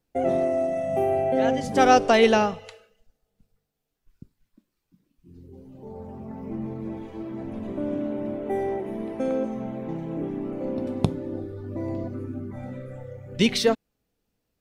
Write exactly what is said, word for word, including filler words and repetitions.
याधिष्ठिर तैल दीक्षा